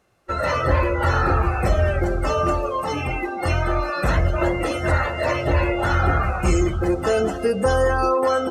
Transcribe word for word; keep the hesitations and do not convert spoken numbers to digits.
दयावन